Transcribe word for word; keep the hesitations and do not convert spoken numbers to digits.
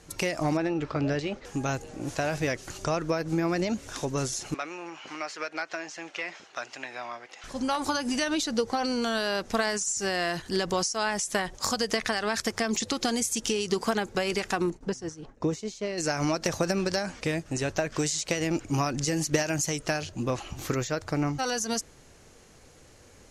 که آمدیم دکانداری به طرف یک کار باید می آمدیم. خب از به مناسبت نتونستیم که پانتون ادامه بدیم. خب نام خودت دیده میشه دکان پر از لباس ها است. خودت در وقت کم چطور تونستی که دکان به این رقم بسازی؟ کوشش زحمات خودم بوده که زیادتر کوشش کردیم مال جنس بیارم سریعتر با فروشات کنم. لازم است